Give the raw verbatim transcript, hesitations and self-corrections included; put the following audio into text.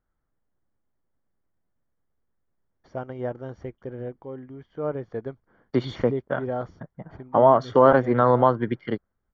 Sana yerden sektirerek gol Luis Suarez dedim. Diş Çiçek sekti. biraz. Ya. Şimdi Ama Suarez inanılmaz bir bitirik.